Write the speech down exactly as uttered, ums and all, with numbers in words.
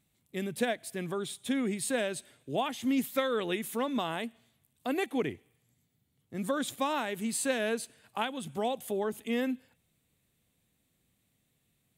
In the text, in verse two, he says, wash me thoroughly from my iniquity. In verse five, he says, I was brought forth in